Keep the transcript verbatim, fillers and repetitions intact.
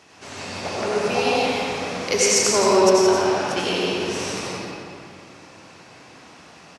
It's called uh, the